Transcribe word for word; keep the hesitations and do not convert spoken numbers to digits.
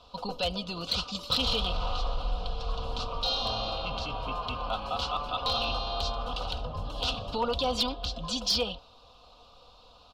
en compagnie de votre équipe préférée. Pour l'occasion, D J.